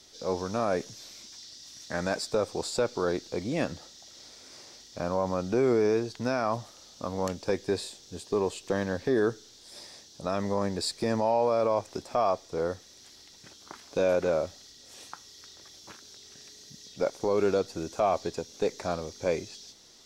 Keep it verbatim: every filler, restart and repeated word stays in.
overnight, and that stuff will separate again. And what I'm going to do is now I'm going to take this this little strainer here, and I'm going to skim all that off the top there that uh, that floated up to the top. It's a thick kind of a paste.